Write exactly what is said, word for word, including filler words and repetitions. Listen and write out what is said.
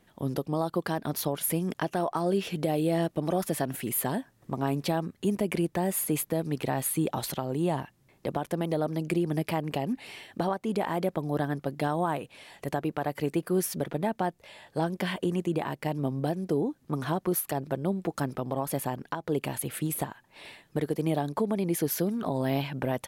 untuk melakukan outsourcing atau alih daya pemrosesan visa mengancam integritas sistem migrasi Australia. Departemen Dalam Negeri menekankan bahwa tidak ada pengurangan pegawai, tetapi para kritikus berpendapat langkah ini tidak akan membantu menghapuskan penumpukan pemrosesan aplikasi visa. Berikut ini rangkuman yang disusun oleh Brett